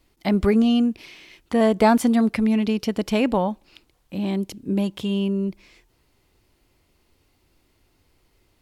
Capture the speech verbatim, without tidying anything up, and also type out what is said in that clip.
and bringing the Down syndrome community to the table and making